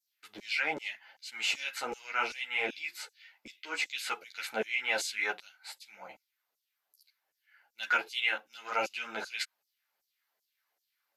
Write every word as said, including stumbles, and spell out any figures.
движения смещается на выражение лиц и точки соприкосновения света с тьмой. На картине новорожденный Христос